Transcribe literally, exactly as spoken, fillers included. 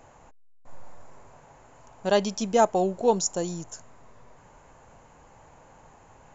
ради тебя пауком стоит